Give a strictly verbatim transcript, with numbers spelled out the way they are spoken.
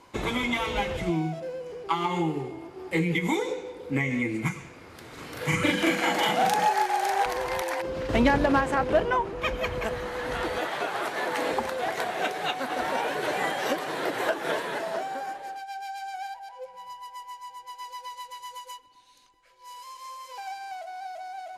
ትሉኛላችሁ አዎ እንዲሁ ነኝና እኛን ለማሳበር ነው